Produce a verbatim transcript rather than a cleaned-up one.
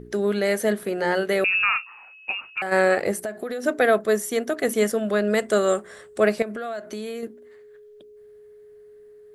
Tú lees el final de una, está curioso, pero pues siento que sí es un buen método. Por ejemplo, a ti